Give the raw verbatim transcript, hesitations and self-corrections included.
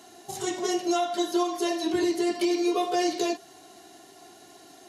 Frequenten Aggression, Sensibilität gegenüber Fähigkeit.